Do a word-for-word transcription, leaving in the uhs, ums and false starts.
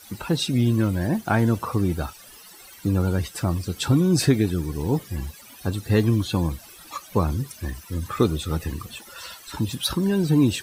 팔십이 년에 I Know Korea다. 이 노래가 히트하면서 전 세계적으로 아주 대중성을 확보한 그런 프로듀서가 된 거죠. 삼십삼 년생이시고